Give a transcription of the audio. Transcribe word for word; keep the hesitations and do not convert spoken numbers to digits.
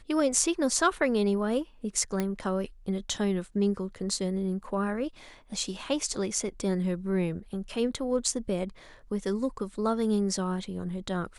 "You ain't sick nor suffering anyway," exclaimed Chloe in a tone of mingled concern and inquiry, as she hastily set down her broom and came towards the bed with a look of loving anxiety on her dark